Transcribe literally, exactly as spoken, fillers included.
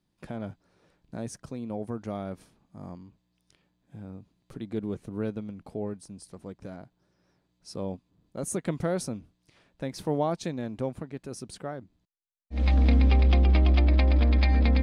kind of nice clean overdrive. Um, uh, pretty good with rhythm and chords and stuff like that. So that's the comparison. Thanks for watching, and don't forget to subscribe.